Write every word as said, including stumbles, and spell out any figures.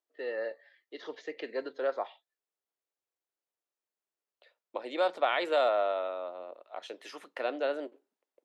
يدخل في سكه جد بطريقه صح. ما هي دي بقى بتبقى عايزه عشان تشوف الكلام ده لازم